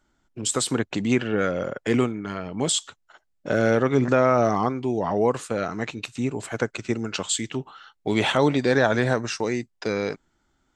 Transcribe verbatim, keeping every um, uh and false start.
المستثمر الكبير آه، إيلون آه، ماسك. آه، الراجل ده عنده عوار في أماكن كتير وفي حتت كتير من شخصيته، وبيحاول يداري عليها بشوية